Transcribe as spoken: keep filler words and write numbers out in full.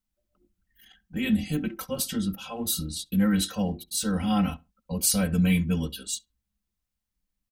They inhabit clusters of houses in areas called "serhana" outside the main villages.